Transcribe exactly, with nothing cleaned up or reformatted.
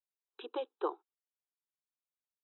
ピペット